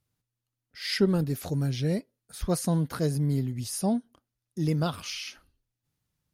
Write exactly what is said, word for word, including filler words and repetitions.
Chemin des Fromagets, soixante-treize mille huit cents Les Marches